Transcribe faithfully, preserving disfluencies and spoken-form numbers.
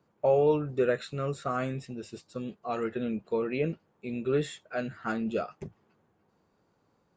All directional signs in the system are written in Korean, English and Hanja.